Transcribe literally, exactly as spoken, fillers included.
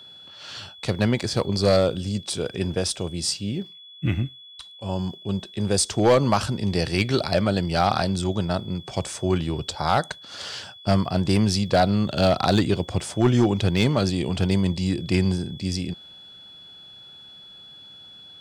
Capnamic ist ja unser Lead-Investor V C. Mhm. Um, und Investoren machen in der Regel einmal im Jahr einen sogenannten Portfoliotag, ähm, an dem sie dann äh, alle ihre Portfolio-Unternehmen, also die Unternehmen, in die, denen, die sie